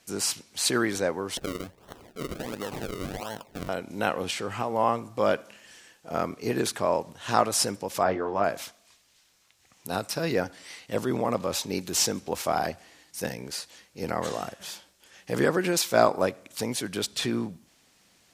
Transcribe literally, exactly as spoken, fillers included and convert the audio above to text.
this series that we're uh, not really sure how long, but um, it is called How to Simplify Your Life. Now, I'll tell you, every one of us need to simplify things in our lives. Have you ever just felt like things are just too